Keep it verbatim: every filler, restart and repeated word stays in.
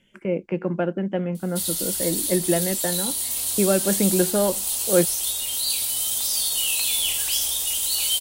que, que comparten también con nosotros el, el planeta, ¿no? Igual pues incluso... Pues,